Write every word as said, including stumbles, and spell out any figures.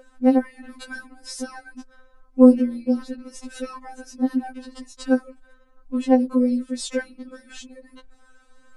Mary and her child was silent, wondering what it was he felt as his man lifted his toe, which had a grave, restrained emotion in it.